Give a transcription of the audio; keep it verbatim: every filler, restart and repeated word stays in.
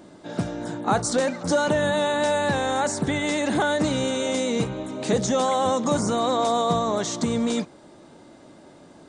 عطرت داره از پیرهنی که جا گذاشتی می